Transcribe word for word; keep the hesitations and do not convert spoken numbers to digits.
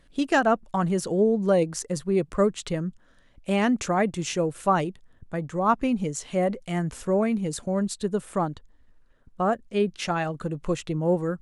He got up on his old legs as we approached him, and tried to show fight by dropping his head and throwing his horns to the front. But a child could have pushed him over.